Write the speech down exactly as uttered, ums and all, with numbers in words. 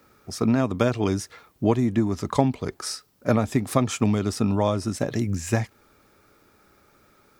So now the battle is, what do you do with the complex? And I think functional medicine rises at exact